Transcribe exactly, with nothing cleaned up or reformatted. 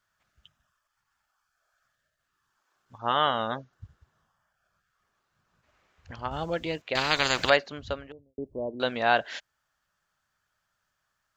हाँ हाँ, बट यार क्या कर सकते हो भाई, तुम समझो मेरी प्रॉब्लम यार।